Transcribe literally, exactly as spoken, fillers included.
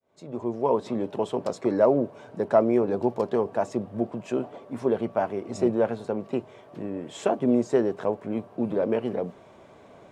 De revoir aussi le tronçon parce que là où les camions, les gros porteurs ont cassé beaucoup de choses, il faut les réparer. Et c'est de la responsabilité euh, soit du ministère des Travaux publics ou de la mairie de la